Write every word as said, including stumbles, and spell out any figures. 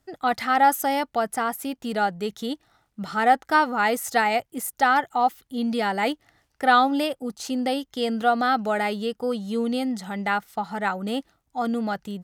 सन् अठार सय पचासीतिरदेखि भारतका वाइसराय, स्टार अफ इन्डियालाई क्राउनले उछिन्दै केन्द्रमा बढाइएको युनियन झन्डा फहराउने अनुमति